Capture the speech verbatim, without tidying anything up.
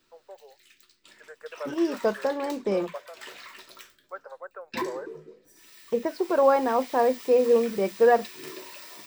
Un poco. ¿Qué te, qué te parece? Sí, totalmente. Cuéntame, cuéntame un poco, a ver. Está súper buena, vos sabés que es de un director